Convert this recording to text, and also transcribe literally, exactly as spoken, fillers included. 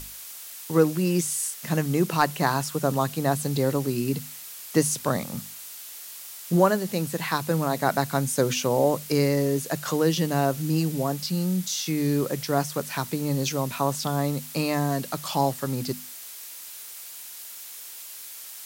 release kind of new podcasts with Unlocking Us and Dare to Lead this spring. One of the things that happened when I got back on social is a collision of me wanting to address what's happening in Israel and Palestine and a call for me to